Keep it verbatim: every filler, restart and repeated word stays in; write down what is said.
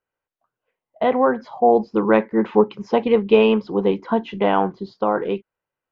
Edwards holds the record for consecutive games with a touchdown to start a career.